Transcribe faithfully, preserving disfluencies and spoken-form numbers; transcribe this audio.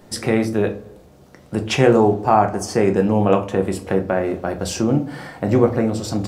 this case, the, the cello part, let's say, the normal octave is played by, by bassoon, and you were playing also some